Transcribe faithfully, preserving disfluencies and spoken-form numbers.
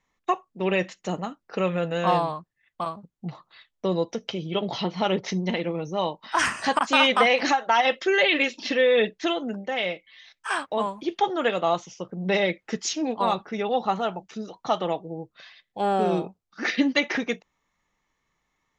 팝 노래 듣잖아? 그러면은 어, 어. 뭐, 넌 어떻게 이런 가사를 듣냐 이러면서 같이 내가 나의 플레이리스트를 틀었는데 어, 어, 힙합 노래가 나왔었어. 근데 그 친구가 어, 그 영어 가사를 막 분석하더라고. 그, 어. 근데 그게